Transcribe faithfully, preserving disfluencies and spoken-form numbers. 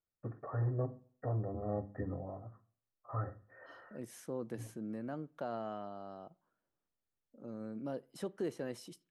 ちょっと大変だったんだなっていうのは、はい。はい、そうですね。なんか、うん、まあ、ショックでしたね。し